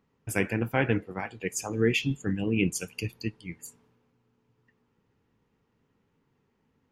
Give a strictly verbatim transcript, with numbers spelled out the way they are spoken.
has identified and provided acceleration for millions of gifted youth.